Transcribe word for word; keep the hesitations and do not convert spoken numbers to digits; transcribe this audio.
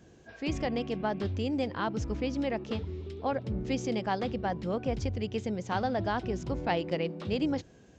Fridge करने के बाद दो तीन दिन आप उसको फ्रिज में रखें और फ्रिज से निकालने के बाद धो के अच्छे तरीके से मसाला लगा के उसको फ्राई करें। मेरी